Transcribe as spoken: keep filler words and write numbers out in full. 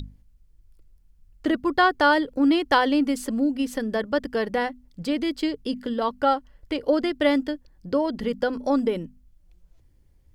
त्रिपुटा ताल उ'नें तालें दे समूह् गी संदर्भत करदा ऐ जेह्‌दे च इक लौह्‌का ते ओह्‌दे परैंत्त दो धृतम होंदे न।